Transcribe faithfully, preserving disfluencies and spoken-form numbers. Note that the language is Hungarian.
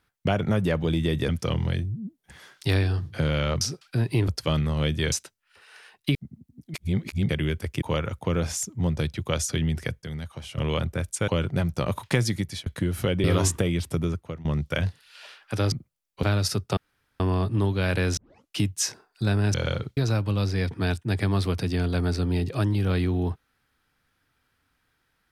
Bár nagyjából így egy, nem tudom, hogy ja, ja. Ö, én ott van, hogy ezt kerültek ki, akkor, akkor azt mondhatjuk azt, hogy mindkettőnknek hasonlóan tetszett. Akkor nem tudom, akkor kezdjük itt is a külföldi, ja. Azt te írtad, az akkor mondtál. Hát azt választottam a Nogares Kids lemez. Ö, Igazából azért, mert nekem az volt egy olyan lemez, ami egy annyira jó